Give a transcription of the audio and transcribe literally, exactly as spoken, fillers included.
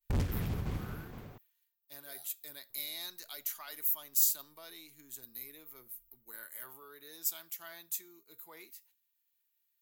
And yeah. I and and I try to find somebody who's a native of wherever it is I'm trying to equate,